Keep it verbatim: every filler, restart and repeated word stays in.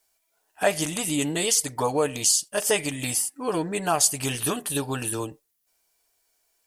Agellid yenna-as deg wawal-is: A tagellidt, ur umineɣ s tgeldunt d ugeldun.